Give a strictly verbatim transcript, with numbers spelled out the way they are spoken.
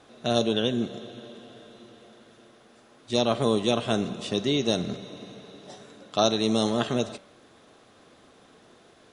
أهل العلم جرحوا جرحا شديدا. قال الإمام أحمد